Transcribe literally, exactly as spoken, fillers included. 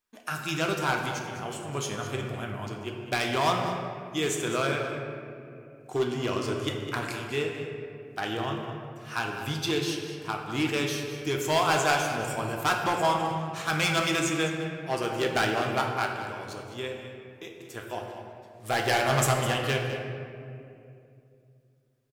عقیده رو ترویج کنید. حواستون باشه اینا خیلی مهمه. آزادی بیان یه اصطلاح کلی، آزادی عقیده، بیان، ترویجش، تبلیغش، دفاع ازش، مخالفت با قانون، همه اینا میره زیر آزادی بیان و عقیده، آزادی اعتقاد. وگرنه مثلا میگن که